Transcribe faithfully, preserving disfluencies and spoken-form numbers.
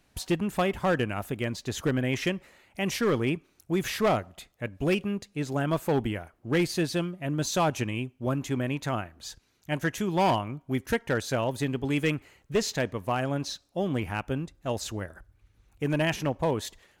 didn't fight hard enough against discrimination, and surely we've shrugged at blatant Islamophobia, racism, and misogyny one too many times. And for too long, we've tricked ourselves into believing this type of violence only happened elsewhere. In the National Post,